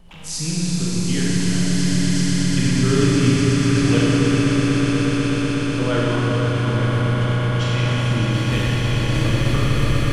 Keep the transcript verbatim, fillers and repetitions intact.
It seems to appear in the early days of the though I